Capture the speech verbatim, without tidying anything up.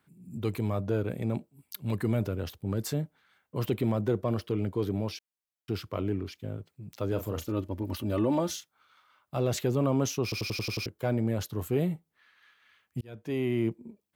ντοκιμαντέρ, είναι mockumentary, ας το πούμε έτσι, ως ντοκιμαντέρ πάνω στο ελληνικό δημόσιο, στους υπαλλήλους και τα διάφορα στερεότυπα που έχουμε στο μυαλό μας, αλλά σχεδόν αμέσως κάνει μια στροφή, γιατί